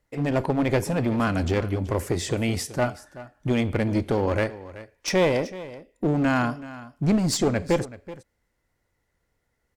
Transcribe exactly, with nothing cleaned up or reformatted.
Nella comunicazione di un manager, di un professionista, di un imprenditore, c'è una dimensione personale